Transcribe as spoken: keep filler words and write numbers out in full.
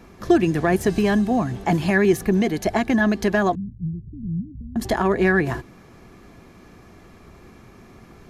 including the rights of the unborn, and Harry is committed to economic development to our area.